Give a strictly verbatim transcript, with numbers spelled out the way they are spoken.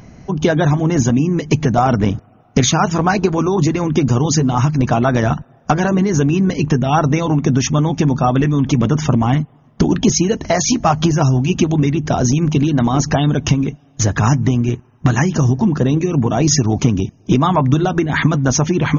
कि अगर हम उन्हें जमीन में इक्तदार दें, इरशाद फरमाए कि वो लोग जिन्हें उनके घरों से नाहक निकाला गया, अगर हम इन्हें जमीन में इक्तदार दें और उनके दुश्मनों के मुकाबले में उनकी मदद फरमाएं तो उनकी सीरत ऐसी पाकीज़ा होगी कि वो मेरी ताजीम के लिए नमाज कायम रखेंगे, ज़कात देंगे, भलाई का हुक्म करेंगे और बुराई से रोकेंगे। इमाम अब्दुल्ला बिन अहमद नसफी